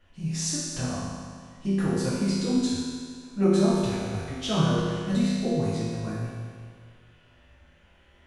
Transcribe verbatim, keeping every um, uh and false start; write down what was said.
He is so dull. He calls her his daughter, looks after her like a child, and is always in the way.